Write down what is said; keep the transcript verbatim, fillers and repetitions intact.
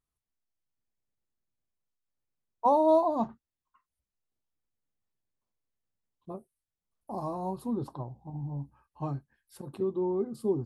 ああ、ああ、そうですか。ああ、はい。先ほど、そうで